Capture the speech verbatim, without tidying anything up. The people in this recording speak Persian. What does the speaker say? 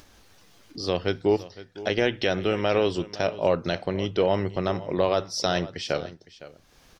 زاهد گفت اگر گندم مرا زودتر آرد نکنی دعا میکنم الاغت سنگ بشود.